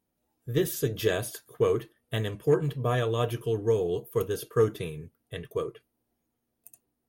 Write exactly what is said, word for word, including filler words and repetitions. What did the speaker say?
This suggests, quote, "an important biological role for this protein," end quote.